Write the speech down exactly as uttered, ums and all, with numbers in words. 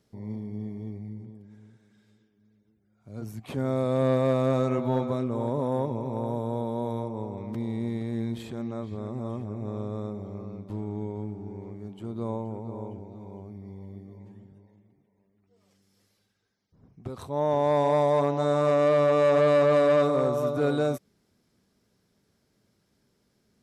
از کرب و بلا می شنوم بوی جدایی، بخوان از دل